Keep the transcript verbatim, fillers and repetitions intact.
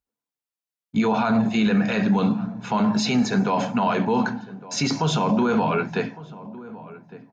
Johann Wilhelm Edmund von Zinzendorf-Neuburg si sposò due volte.